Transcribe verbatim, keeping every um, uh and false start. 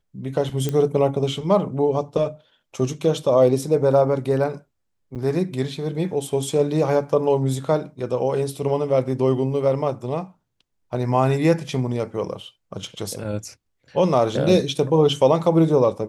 Birkaç müzik öğretmen arkadaşım var. Bu hatta çocuk yaşta ailesiyle beraber gelenleri geri çevirmeyip o sosyalliği hayatlarına o müzikal ya da o enstrümanın verdiği doygunluğu verme adına hani maneviyat için bunu yapıyorlar açıkçası. Evet. Onun Ya haricinde işte bağış falan kabul ediyorlar